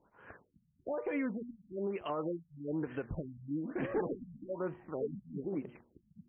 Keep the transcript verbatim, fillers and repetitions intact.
Why are you just on the other end of the page?